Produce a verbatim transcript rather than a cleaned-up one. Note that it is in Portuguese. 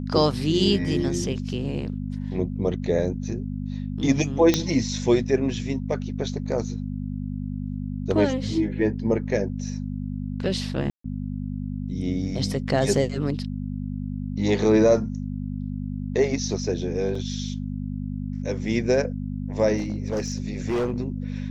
Covid e não sei o quê. Muito marcante. E depois uhum. disso foi termos vindo para aqui, para esta casa. Também pois. Foi um evento marcante. Pois foi. E, esta casa e, é muito... E em realidade é isso, ou seja, as, a vida vai, vai-se vivendo